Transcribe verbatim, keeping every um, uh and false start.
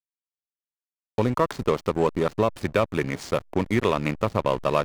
Olin kaksitoistavuotias lapsi Dublinissa, kun Irlannin tasavaltalaiset